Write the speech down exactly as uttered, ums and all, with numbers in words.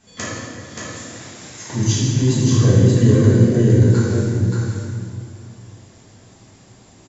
Включи песню «Сухарики ягодка, ягодка, малинка».